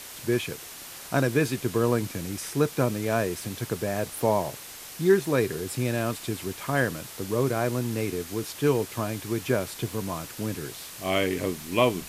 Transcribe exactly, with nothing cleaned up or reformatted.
Bishop. On a visit to Burlington, he slipped on the ice and took a bad fall. Years later, as he announced his retirement, the Rhode Island native was still trying to adjust to Vermont winters. I have loved